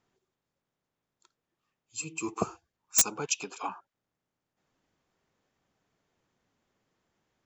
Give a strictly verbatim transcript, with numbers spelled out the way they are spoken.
ютуб собачки два